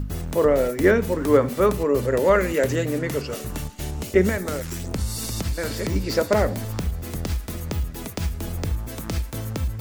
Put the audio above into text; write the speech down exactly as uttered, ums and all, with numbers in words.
Por yo un peu por però ya tiene mi cosa. Et même c'est lui qui s'apprend.